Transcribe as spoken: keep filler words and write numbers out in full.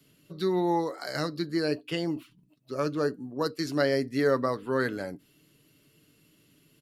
Do how did I came? How do I? What is my idea about Royal Land?